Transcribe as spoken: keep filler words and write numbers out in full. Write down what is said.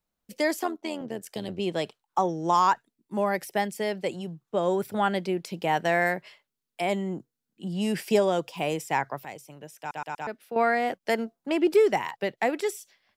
if there's something that's going to be like a lot more expensive that you both want to do together and you feel okay sacrificing the scholarship for it, then maybe do that. But I would just